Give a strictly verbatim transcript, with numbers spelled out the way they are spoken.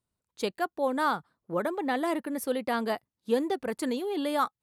Checkup போனா உடம்பு நல்லா இருக்குன்னு சொல்லிட்டாங்க, எந்த பிரச்சனையும் இல்லையாம்.